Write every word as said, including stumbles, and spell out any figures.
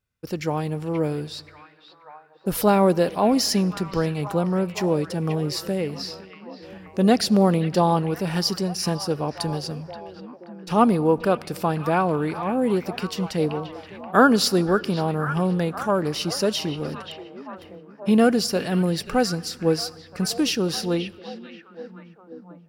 with a drawing of a rose, the flower that always seemed to bring a glimmer of joy to Emily's face. The next morning dawned with a hesitant sense of optimism. Tommy woke up to find Valerie already at the kitchen table, earnestly working on her homemade card as she said she would. He noticed that Emily's presence was conspicuously